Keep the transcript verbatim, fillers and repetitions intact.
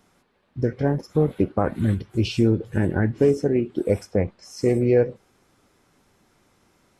The Transport Department issued an advisory to expect severe